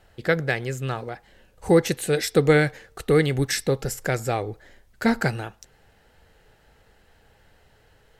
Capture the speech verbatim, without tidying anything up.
Никогда не знала. Хочется, чтобы кто-нибудь что-то сказал. Как она?